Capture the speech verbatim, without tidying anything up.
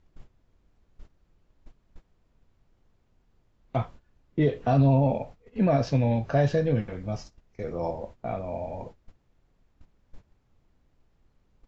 あ、いえ、あの、今、その会社にもよりますけど、あの、